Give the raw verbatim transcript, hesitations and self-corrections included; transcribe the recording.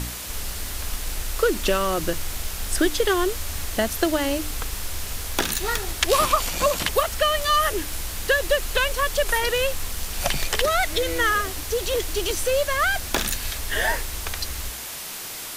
Good job. Switch it on. That's the way. Whoa! What's going on? Don't, don't, don't touch it, baby. What in the... Did you, did you see that?